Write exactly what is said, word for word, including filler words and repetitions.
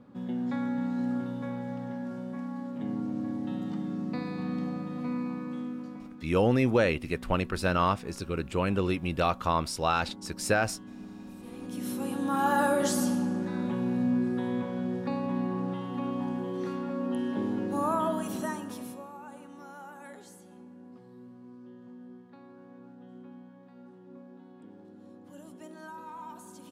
The only way to get twenty percent off is to go to joindeleteme.com slash success. Thank you for your mercy. Oh, we thank you for your mercy. Would have been lost if